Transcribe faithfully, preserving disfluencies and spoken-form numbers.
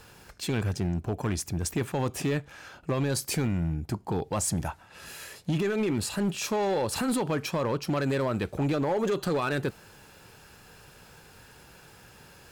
층을 가진 보컬리스트입니다. 스티브 포버트의 러미어스 튠 듣고 왔습니다. 이계명님, 산초, 산소 벌초하러 주말에 내려왔는데 공기가 너무 좋다고 아내한테